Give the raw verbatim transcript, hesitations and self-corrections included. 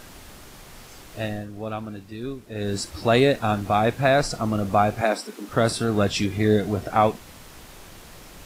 And what I'm going to do is play it on bypass. I'm going to bypass the compressor, let you hear it without